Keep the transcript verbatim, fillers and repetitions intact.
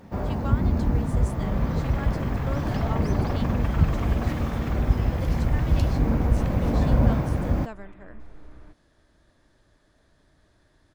She wanted to resist them. She wanted to throw them off with angry contradiction. The determination and consistency she felt still governed her.